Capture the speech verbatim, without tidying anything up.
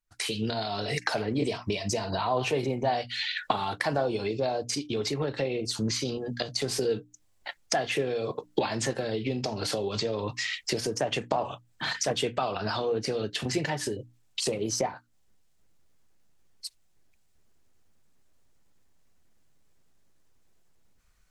停了可能一两年这样子，然后所以现在啊、呃、看到有一个有机会可以重新、呃、就是再去玩这个运动的时候，我就就是再去报了再去报了，然后就重新开始学一下。